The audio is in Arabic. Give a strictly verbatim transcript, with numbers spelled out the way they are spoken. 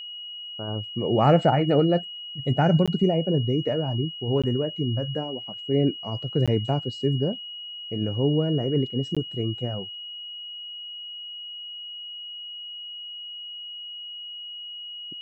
ف- وعارف عايز اقول لك، انت عارف برضو في لعيبه انا اتضايقت قوي عليه وهو دلوقتي مبدع وحرفيا اعتقد هيتباع في الصيف ده، اللي هو اللعيب اللي كان اسمه ترينكاو.